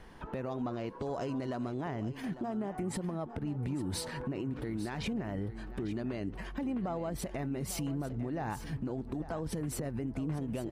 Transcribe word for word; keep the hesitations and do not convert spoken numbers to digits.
Pero ang mga ito ay nalamangan nga natin sa mga previews na international tournament. Halimbawa sa M S C Magmula noong two thousand seventeen hanggang